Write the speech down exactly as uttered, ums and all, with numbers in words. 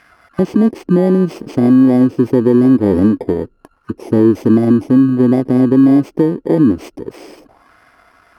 As next morning's sun rises over Llangorren Court, it shows the mansion will not have a master or mistress.